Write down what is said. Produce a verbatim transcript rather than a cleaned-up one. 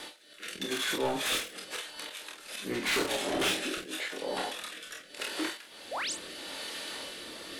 neutral, neutral, neutral.